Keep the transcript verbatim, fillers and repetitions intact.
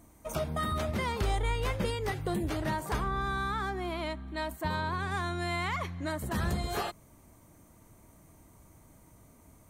Nasame, nasame.